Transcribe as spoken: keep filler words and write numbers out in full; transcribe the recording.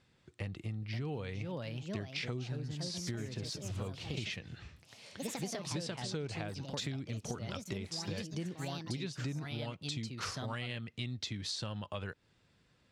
and enjoy, enjoy their chosen, chosen spiritist vocation. vocation. This episode, this episode has, has two important updates that, that we just didn't want to cram into some other